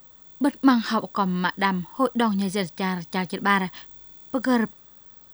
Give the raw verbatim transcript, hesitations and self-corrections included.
bật mang học còn mạ đàm hội đồng nhà dân cha cha chết ba ra bơ